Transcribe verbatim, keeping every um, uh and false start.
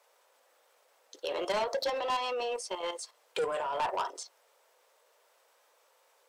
Even though the Gemini in me says, do it all at once.